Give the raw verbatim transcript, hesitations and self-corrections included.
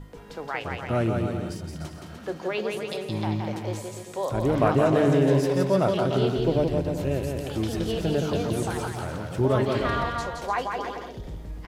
to write. The greatest impact that this book. 다리오 마리아넬리는 세 번 아까도 흑도가 되는데 그 세 편을 한번 보고 있을까요? 조라이트.